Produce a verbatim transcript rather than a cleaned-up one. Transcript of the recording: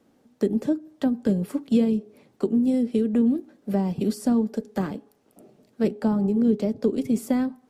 tỉnh thức trong từng phút giây, cũng như hiểu đúng và hiểu sâu thực tại. Vậy còn những người trẻ tuổi thì sao?